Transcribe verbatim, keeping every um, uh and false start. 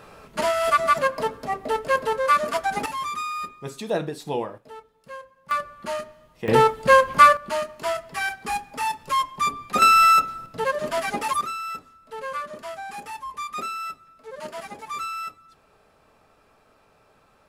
Let's do that a bit slower. Okay.